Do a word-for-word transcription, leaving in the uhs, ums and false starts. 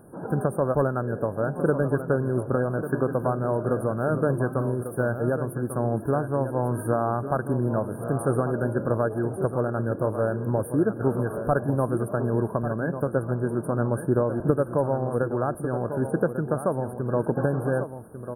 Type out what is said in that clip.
tymczasowe pole namiotowe, które będzie w pełni uzbrojone, przygotowane, ogrodzone. Będzie to miejsce jadąc ulicą Plażową za parkiem linowy. W tym sezonie będzie prowadził to pole namiotowe Mosir. Również park linowy zostanie uruchomiony. To też będzie zlecone Mosirowi. Dodatkową regulacją, oczywiście też tymczasową w tym roku, będzie